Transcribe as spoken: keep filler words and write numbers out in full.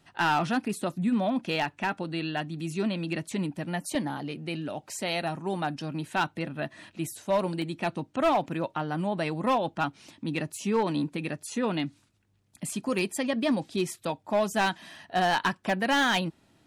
a Jean-Christophe Dumont, che è a capo della divisione migrazione internazionale dell'O C S E. Era a Roma giorni fa per l'Isforum dedicato proprio alla nuova Europa, migrazione, integrazione, sicurezza. Gli abbiamo chiesto cosa eh, accadrà in